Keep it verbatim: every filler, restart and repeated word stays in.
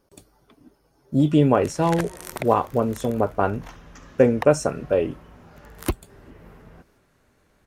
以便維修或運送物品，並不神秘